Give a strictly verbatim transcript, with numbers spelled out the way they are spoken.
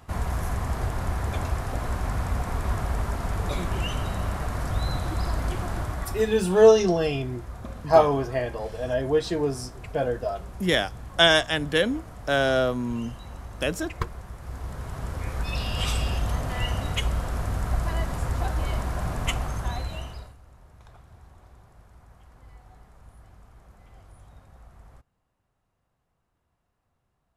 It is really lame how it was handled, and I wish it was better done. Yeah, uh, and then um, that's it.